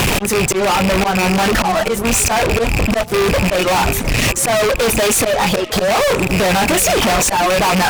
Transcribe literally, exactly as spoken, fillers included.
things we do on the one-on-one call is we start with the food they love. So if they say, I hate kale, they're not going to see kale salad on that